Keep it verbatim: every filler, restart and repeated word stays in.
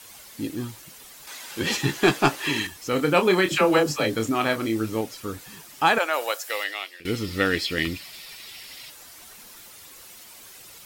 You know. So the W H O website does not have any results for... I don't know what's going on here. This is very strange.